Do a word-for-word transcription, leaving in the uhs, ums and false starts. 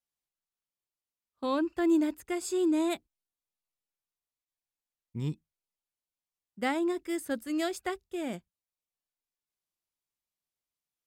ほんとに懐かしいね。に、大学卒業したっけ？